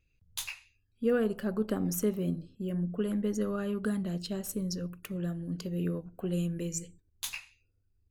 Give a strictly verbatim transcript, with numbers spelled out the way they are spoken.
Yoweri Kaguta Museveni ye mukulembeze wa Uganda akyasinze okutuula mu ntebe y'obukulembeze.